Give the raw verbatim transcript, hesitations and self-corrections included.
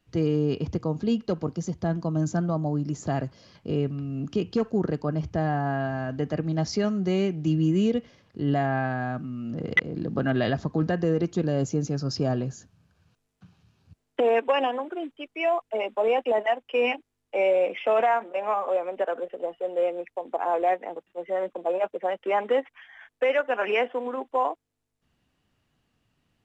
este, este conflicto? ¿Por qué se están comenzando a movilizar? Eh, ¿qué, ¿Qué ocurre con esta determinación de dividir la, eh, bueno, la, la Facultad de Derecho y la de Ciencias Sociales? Eh, bueno, en un principio eh, podría aclarar que Eh, yo ahora vengo obviamente a representación de mis a hablar en representación de mis compañeros que son estudiantes, pero que en realidad es un grupo